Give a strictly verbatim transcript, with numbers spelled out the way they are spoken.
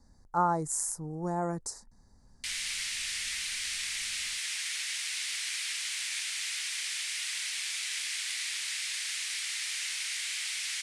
I swear it.